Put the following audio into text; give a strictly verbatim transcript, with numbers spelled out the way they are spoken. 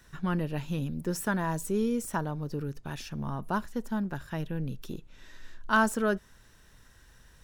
الرحمن الرحیم. دوستان عزیز، سلام و درود بر شما. وقتتان بخیر و نیکی. از رادیو